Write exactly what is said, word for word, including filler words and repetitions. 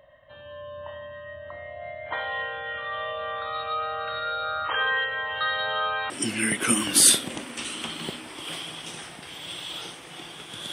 And here he comes.